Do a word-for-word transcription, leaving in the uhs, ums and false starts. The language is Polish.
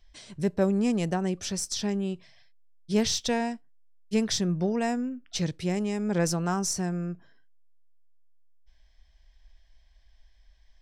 wypełnienie danej przestrzeni jeszcze większym bólem, cierpieniem, rezonansem